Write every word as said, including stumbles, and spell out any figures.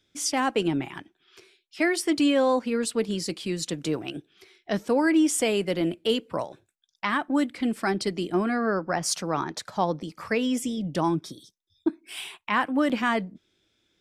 stabbing a man. Here's the deal. Here's what he's accused of doing. Authorities say that in April, Atwood confronted the owner of a restaurant called the Crazy Donkey. Atwood had